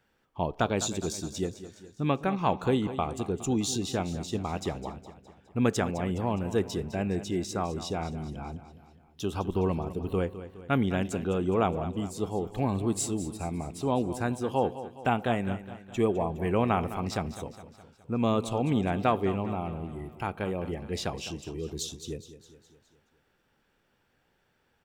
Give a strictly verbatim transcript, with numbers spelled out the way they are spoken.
好，大概是这个时间。那么刚好可以把这个注意事项呢，先把它讲完。那么讲完以后呢，再简单的介绍一下米兰，就差不多了嘛，对不对？那米兰整个游览完毕之后，通常会吃午餐嘛。吃完午餐之后，大概呢就会往 Verona 的方向走。那么从米兰到 Verona 呢，也大概要两个小时左右的时间。